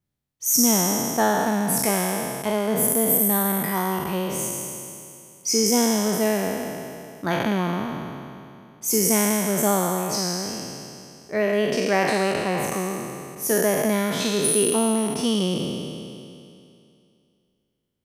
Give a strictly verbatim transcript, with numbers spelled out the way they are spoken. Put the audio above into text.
Snow fell from the sky at Elizabeth's melancholy pace. Susanna was early, like normal. Susanna was always early, early to graduate high school, so that now she was the only teen